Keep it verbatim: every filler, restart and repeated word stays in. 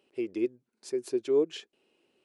"He did," said Sir George.